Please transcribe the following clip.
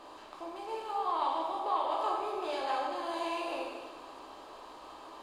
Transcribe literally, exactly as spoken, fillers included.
เขาไม่ได้หลอกเขาบอกว่าเขาไม่มีแล้วไง